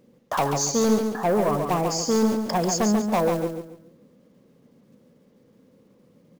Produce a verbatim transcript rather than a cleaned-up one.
頭先喺黃大仙啟新道